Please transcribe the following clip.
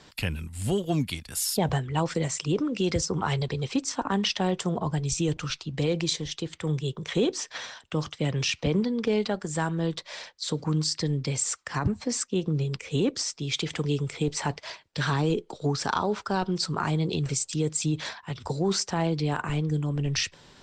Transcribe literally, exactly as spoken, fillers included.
kennen. Worum geht es? Ja, beim Lauf für das Leben geht es um eine Benefizveranstaltung, organisiert durch die Belgische Stiftung gegen Krebs. Dort werden Spendengelder gesammelt zugunsten des Kampfes gegen den Krebs. Die Stiftung gegen Krebs hat drei große Aufgaben. Zum einen investiert sie einen Großteil der eingenommenen Spenden